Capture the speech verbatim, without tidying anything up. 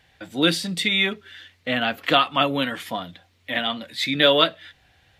I've listened to you, and I've got my winter fund. And I'm, so you know what?